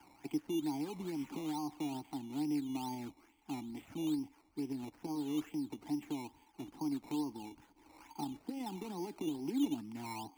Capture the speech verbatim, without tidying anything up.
I can see niobium K alpha, if I'm running my um, machine with an acceleration potential of twenty kilovolts. Um, say I'm going to look at aluminum now.